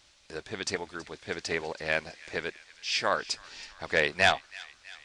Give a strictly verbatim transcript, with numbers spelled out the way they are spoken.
the pivot table group with pivot table and pivot chart. Okay, now